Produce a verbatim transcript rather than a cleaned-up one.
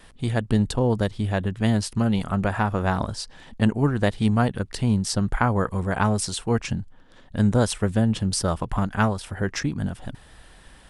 He had been told that he had advanced money on behalf of Alice, in order that he might obtain some power over Alice's fortune, and thus revenge himself upon Alice for her treatment of him.